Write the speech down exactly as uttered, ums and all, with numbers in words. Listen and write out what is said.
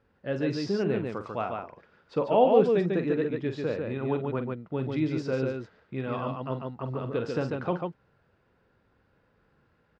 as a synonym for cloud. So all those things that you, that you just said, you know, when, when, when, when Jesus says, you know, I'm, I'm, I'm, I'm going to send the comforter,